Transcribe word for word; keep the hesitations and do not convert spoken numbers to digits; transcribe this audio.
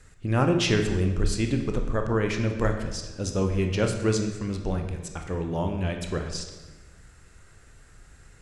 He nodded cheerfully and proceeded with the preparation of breakfast, as though he had just risen from his blankets after a long night's rest.